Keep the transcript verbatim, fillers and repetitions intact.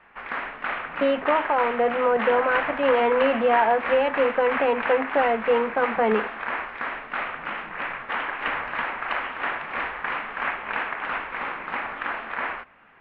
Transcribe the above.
He co-founded Mojo Marketing and Media, a creative content consulting company.